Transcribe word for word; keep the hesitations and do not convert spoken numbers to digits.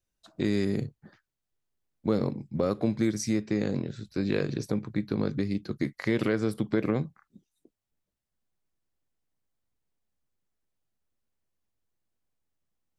Eh, bueno, va a cumplir siete años, usted ya, ya está un poquito más viejito. ¿Qué, qué raza es tu perro?